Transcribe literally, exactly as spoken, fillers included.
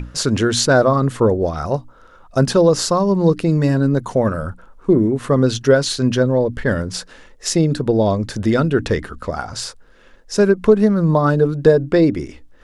Passengers sat on for a while, until a solemn-looking man in the corner, who, from his dress and general appearance, seemed to belong to the undertaker class, said it put him in mind of a dead baby,